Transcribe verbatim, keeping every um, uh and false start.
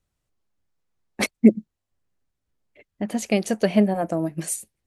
確かにちょっと変だなと思います。